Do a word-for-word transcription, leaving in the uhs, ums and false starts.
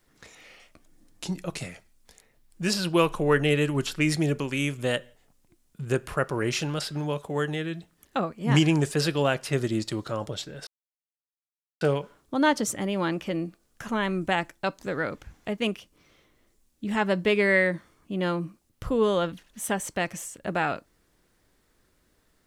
Can, okay. This is well coordinated, which leads me to believe that the preparation must have been well coordinated. Oh, yeah. Meaning the physical activities to accomplish this. So, well, not just anyone can climb back up the rope. I think you have a bigger, you know, pool of suspects about